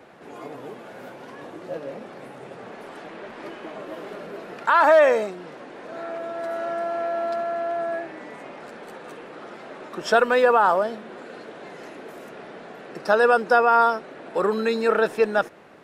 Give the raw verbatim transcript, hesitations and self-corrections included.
आहे escucharme ahí abajo, ¿eh? Está levantada por un niño recién nacido.